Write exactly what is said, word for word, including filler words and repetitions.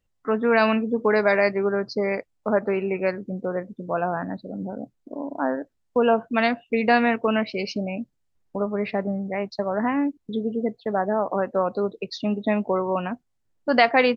প্রচুর এমন কিছু করে বেড়ায় যেগুলো হচ্ছে হয়তো ইলিগাল, কিন্তু ওদের কিছু বলা হয় না সেরকম ভাবে। তো আর ফুল অফ মানে ফ্রিডমের কোনো শেষই নেই, পুরোপুরি স্বাধীন, যা ইচ্ছা করো। হ্যাঁ, কিছু কিছু ক্ষেত্রে বাধা, হয়তো অত এক্সট্রিম কিছু আমি করবো না। তো দেখার